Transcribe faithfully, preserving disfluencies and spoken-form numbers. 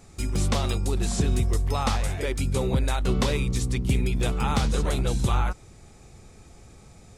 He responded with a silly reply. Baby going out the way just to give me the eye. There ain't no lie.